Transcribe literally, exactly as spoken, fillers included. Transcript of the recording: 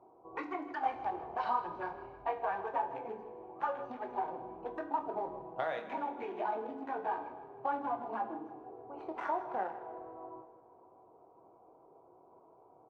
This installation, the Harbinger, exiled without tickets. How does he return? It's impossible. All right. It cannot be. I need to go back. Find out what happened. We should help her.